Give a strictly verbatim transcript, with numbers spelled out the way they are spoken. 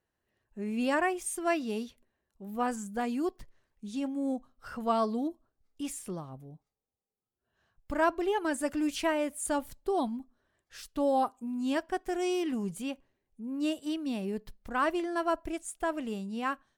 верой своей воздают Ему хвалу и славу. Проблема заключается в том, что некоторые люди не имеют правильного представления